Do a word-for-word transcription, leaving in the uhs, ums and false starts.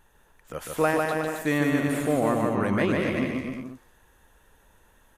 The flat, thin form remaining